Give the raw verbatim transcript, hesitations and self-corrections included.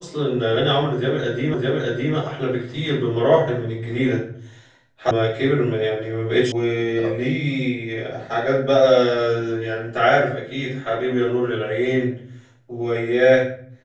اصلا اغاني عمرو دياب القديمه دياب القديمه احلى بكتير بمراحل من الجديده. ما كبر ما يعني ما بقتش وليه حاجات بقى. يعني انت عارف اكيد حبيبي يا نور العين وياه.